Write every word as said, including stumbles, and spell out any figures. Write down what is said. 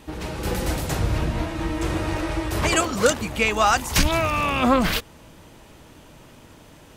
Hey, don't look, you gay wads!